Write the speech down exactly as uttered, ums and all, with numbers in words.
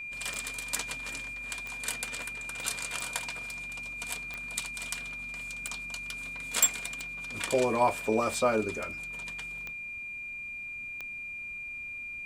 And pull it off the left side of the gun.